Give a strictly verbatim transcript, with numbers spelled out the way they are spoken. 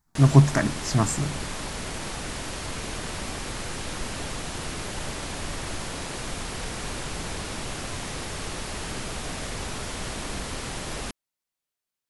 残ってたりします？